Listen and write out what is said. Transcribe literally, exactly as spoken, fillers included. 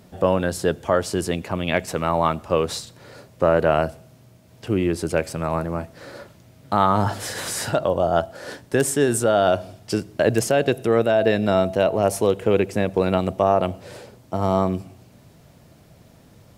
bonus, it parses incoming X M L on post, but uh, who uses X M L anyway? Uh, so uh, this is, uh, just, I decided to throw that in, uh, that last little code example in on the bottom. Um,